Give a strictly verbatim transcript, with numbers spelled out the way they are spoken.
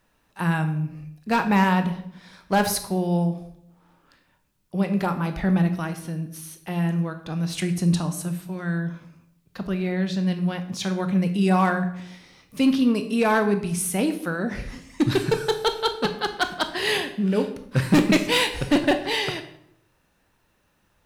Um, got mad, left school, went and got my paramedic license and worked on the streets in Tulsa for a couple of years, and then went and started working in the E R, thinking the E R would be safer. Nope.